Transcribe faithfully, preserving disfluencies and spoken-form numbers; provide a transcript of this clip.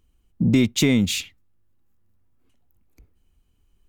dey change.